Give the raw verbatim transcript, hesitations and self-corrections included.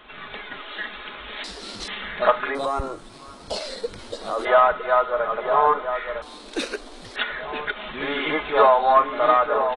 तकरीबन अवियात याद रखियों वीडियो आवाज करा दो।